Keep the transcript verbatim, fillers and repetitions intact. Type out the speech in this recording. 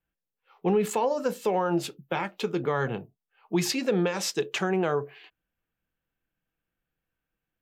When we follow the thorns back to the garden, we see the mess that turning our